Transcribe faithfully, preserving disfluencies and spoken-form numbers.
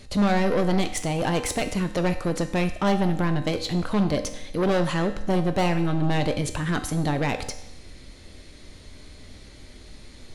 Tomorrow or the next day I expect to have the records of both Ivan Abramovich and Condit. It will all help, though the bearing on the murder is perhaps indirect.